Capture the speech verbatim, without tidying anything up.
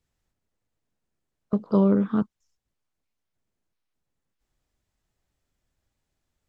Çok doğru.